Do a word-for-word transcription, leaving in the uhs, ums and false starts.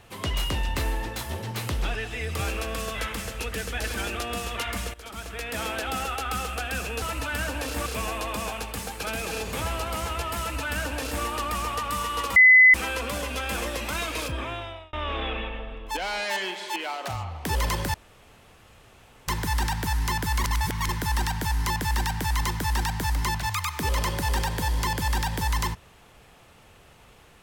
अरे दीवानो मुझे पहचानो, कहाँ से आया मैं हूँ, मैं हूँ वो कौन, मैं हूँ कौन, मैं हूँ कौन, मैं हूँ मैं हूँ मैं हूँ कौन। जय सिया राम।